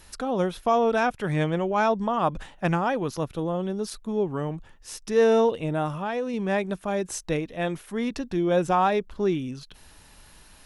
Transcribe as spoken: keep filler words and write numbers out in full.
Scholars followed after him in a wild mob, and I was left alone in the schoolroom, still in a highly magnified state and free to do as I pleased.